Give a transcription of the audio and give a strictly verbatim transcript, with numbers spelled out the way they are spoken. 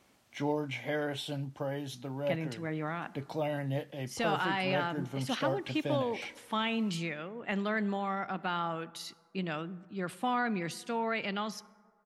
George Harrison praised the record, getting to where you're at, declaring it a so perfect I, um, record from so start to finish. So how would people find you and learn more about, you know, your farm, your story, and also